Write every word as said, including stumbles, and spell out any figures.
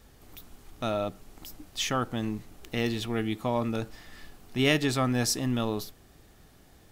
uh, sharpened edges, whatever you call them. The the edges on this end mill is